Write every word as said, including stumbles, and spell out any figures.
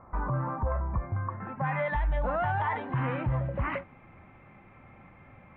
If I dey like me, what I got in